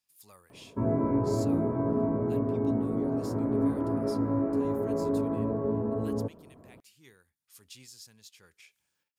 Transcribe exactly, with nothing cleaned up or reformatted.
flourish. So let people know you're listening to Veritas. Tell your friends to tune in, and let's make an impact here for Jesus and his church.